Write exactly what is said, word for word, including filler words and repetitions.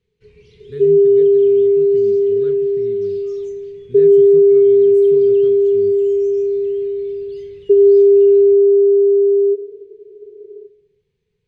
ده الهنت بجد اللي المفروض تجيبه، والله المفروض تجيبه يعني. لعب في الفترة السوداء بتاع برشلونة.